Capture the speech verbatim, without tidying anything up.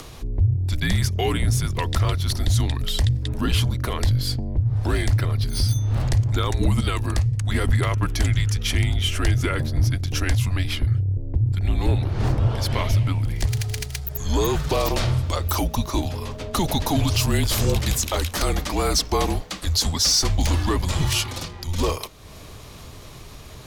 Today's audiences are conscious consumers, racially conscious, brand conscious. Now more than ever, we have the opportunity to change transactions into transformation. The new normal is possibility. Love Bottle by Coca-Cola. Coca-Cola transformed its iconic glass bottle into a symbol of revolution through love.